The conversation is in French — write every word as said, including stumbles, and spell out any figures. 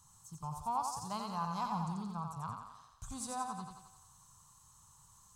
type en France, l'année dernière, en deux mille vingt et un, plusieurs des